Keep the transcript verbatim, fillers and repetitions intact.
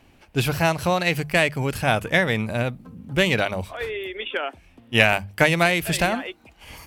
Dus we gaan gewoon even kijken hoe het gaat. Erwin, uh, ben je daar nog? Hoi, Misha. Ja, kan je mij verstaan? Hey, ja, ik...